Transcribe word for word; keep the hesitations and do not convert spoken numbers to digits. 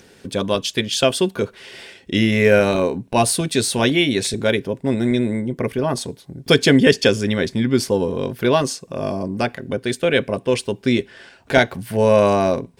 У тебя двадцать четыре часа в сутках, и по сути своей, если говорить, вот, ну, не, не про фриланс, вот, то, чем я сейчас занимаюсь, не люблю слово фриланс, да, как бы это история про то, что ты как в